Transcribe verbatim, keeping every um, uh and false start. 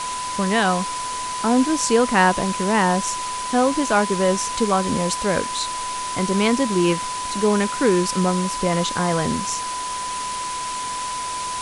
For now, armed with steel cap and cuirass, held his arquebus to Laudonniere's throat, and demanded leave to go on a cruise among the Spanish islands.